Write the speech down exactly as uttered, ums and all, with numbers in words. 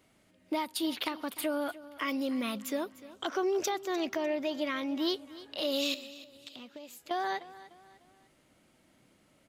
Da circa quattro anni e mezzo. Ho cominciato nel coro dei grandi e questo